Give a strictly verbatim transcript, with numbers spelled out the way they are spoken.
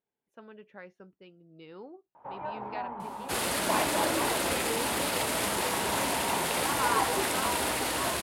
someone to try something new. Maybe you've got a picky